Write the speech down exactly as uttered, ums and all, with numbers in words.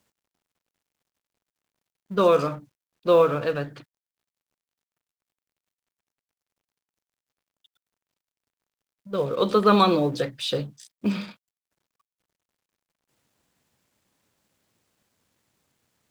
Doğru. Doğru, evet. Doğru. O da zamanla olacak bir şey.